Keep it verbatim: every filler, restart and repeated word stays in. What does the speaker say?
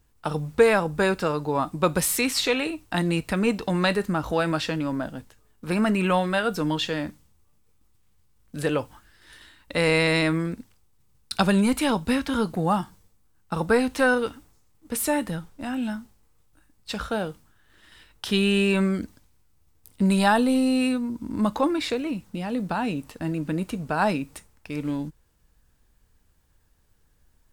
הרבה הרבה יותר רגוע. בבסיס שלי, אני תמיד עומדת מאחורי מה שאני אומרת. ואם אני לא אומרת, זה אומר שזה לא. אבל נהייתי הרבה יותר רגועה. הרבה יותר בסדר, יאללה, תשחרר. כי נהיה לי מקום משלי, נהיה לי בית. אני בניתי בית, כאילו...